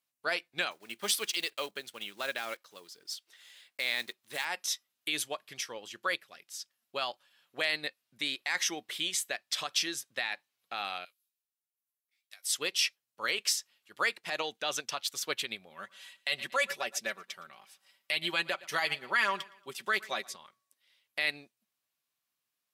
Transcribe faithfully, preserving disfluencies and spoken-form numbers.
right? No, when you push the switch in, it opens. When you let it out, it closes. And that is what controls your brake lights. Well, when the actual piece that touches that uh, that switch breaks, your brake pedal doesn't touch the switch anymore, and your brake lights never turn off. And you end up driving around with your brake lights on. And